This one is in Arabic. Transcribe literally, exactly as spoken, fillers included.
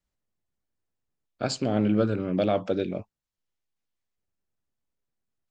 اسمع عن البدل، انا بلعب بدل اه.